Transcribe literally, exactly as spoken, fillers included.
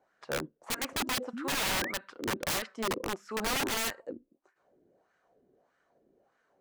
Das hat nichts mit dir zu tun, aber mit, mit euch, die uns zuhören.